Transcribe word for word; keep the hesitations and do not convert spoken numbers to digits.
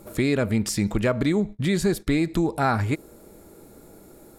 Feira vinte e cinco de abril diz respeito à